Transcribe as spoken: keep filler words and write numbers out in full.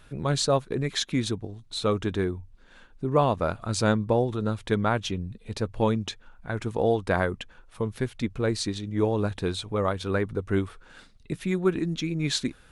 myself inexcusable so to do, the rather as I am bold enough to imagine it a point out of all doubt from fifty places in your letters where I to labour the proof, if you would ingeniously